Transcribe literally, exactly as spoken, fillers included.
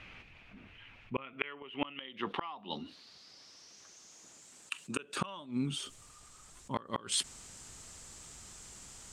But there was one major problem. The tongues are, are